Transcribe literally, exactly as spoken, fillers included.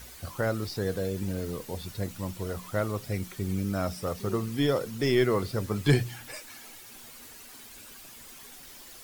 jag själv ser dig nu och så tänker man på jag själv och tänker kring min näsa. För då, det är ju då till exempel du.